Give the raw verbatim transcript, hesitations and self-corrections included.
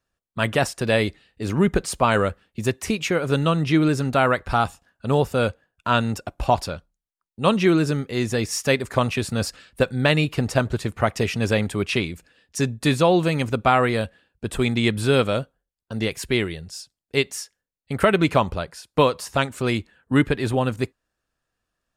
My guest today is Rupert Spira. He's a teacher of the non-dualism direct path, an author, and a potter. Non-dualism is a state of consciousness that many contemplative practitioners aim to achieve. It's a dissolving of the barrier between the observer and the experience. It's incredibly complex, but thankfully, Rupert is one of the